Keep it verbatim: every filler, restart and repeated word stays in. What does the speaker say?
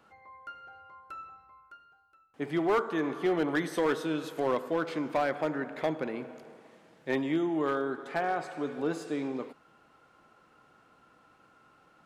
If you worked in human resources for a Fortune five hundred company and you were tasked with listing the